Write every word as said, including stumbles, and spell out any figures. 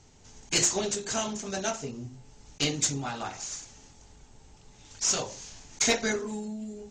It's going to come from the nothing into my life. So, Keperu